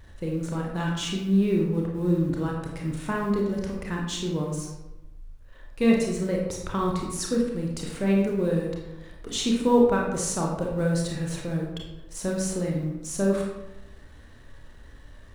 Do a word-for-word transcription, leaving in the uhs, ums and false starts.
Things like that she knew would wound like the confounded little cat she was. Gertie's lips parted swiftly to frame the word, but she fought back the sob that rose to her throat, so slim, so... F-